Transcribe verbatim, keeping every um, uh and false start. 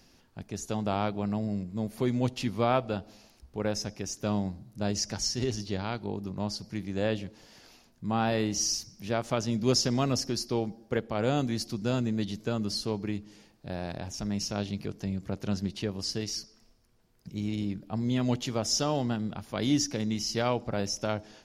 A questão da água não, não foi motivada por essa questão da escassez de água ou do nosso privilégio, mas já fazem duas semanas que eu estou preparando, estudando e meditando sobre eh, essa mensagem que eu tenho para transmitir a vocês. E a minha motivação, a faísca inicial para estar